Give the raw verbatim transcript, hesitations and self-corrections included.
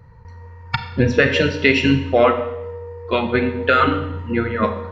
Inspection Station, Fort Covington, New York.